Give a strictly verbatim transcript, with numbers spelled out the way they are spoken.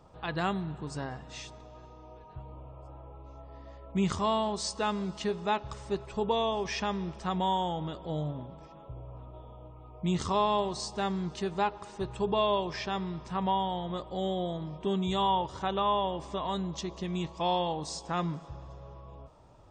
عدم گذشت. میخواستم که وقف تو باشم تمام عمر، میخواستم که وقف تو باشم تمام عمر. دنیا خلاف آنچه که میخواستم